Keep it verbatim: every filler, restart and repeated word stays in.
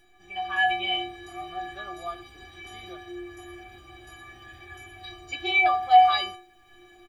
You're gonna hide again. I don't know, you better watch Chiquita. Chiquita don't play hide.